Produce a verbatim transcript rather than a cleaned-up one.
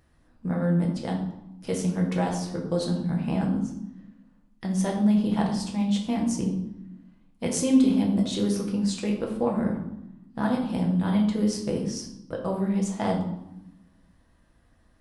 murmured Mitya, kissing her dress, her bosom, her hands. And suddenly he had a strange fancy. It seemed to him that she was looking straight before her, not at him, not into his face, but over his head.